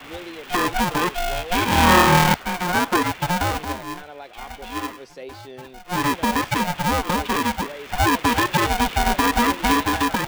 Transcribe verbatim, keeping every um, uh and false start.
really adventurous way. Kind of like awkward conversations. You know, ways.